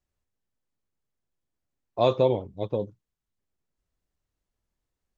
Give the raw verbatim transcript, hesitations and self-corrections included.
اه طبعا، اه طبعا.